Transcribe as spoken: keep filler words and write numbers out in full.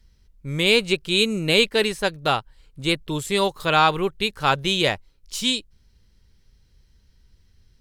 में जकीन नेईं करी सकदा जे तुसें ओह् खराब रुट्टी खाद्धी ऐ। छी!